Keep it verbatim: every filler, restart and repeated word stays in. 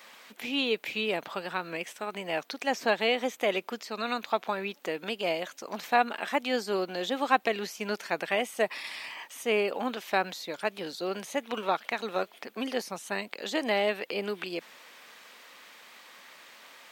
Puis et puis, un programme extraordinaire toute la soirée. Restez à l'écoute sur quatre-vingt-treize virgule huit mégahertz, Ondes Femmes Radio Zone. Je vous rappelle aussi notre adresse, c'est Ondes Femmes sur Radio Zone, sept boulevard Karl Vogt, mille deux cent cinq, Genève. Et n'oubliez pas